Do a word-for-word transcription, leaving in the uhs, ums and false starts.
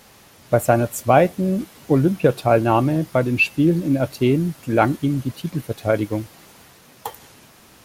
Bei seiner zweiten Olympiateilnahme bei den Spielen in Athen gelang ihm die Titelverteidigung.